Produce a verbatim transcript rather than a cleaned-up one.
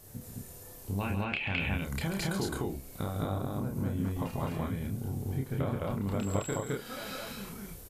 Light, light cannon. Cannon's cool. cool. Uh, uh, let me pop one, one in, pick it up, put it in my back pocket.